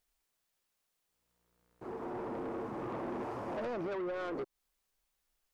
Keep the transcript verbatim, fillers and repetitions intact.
And here we are.